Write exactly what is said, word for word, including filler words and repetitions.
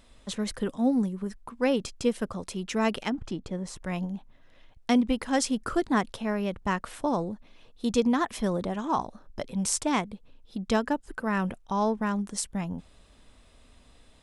Lazarus could only with great difficulty drag empty to the spring, and because he could not carry it back full, he did not fill it at all, but instead he dug up the ground all round the spring.